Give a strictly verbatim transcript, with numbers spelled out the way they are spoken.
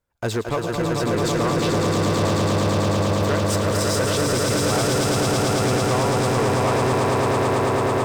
As Republicans and Democrats, threats of secession became louder.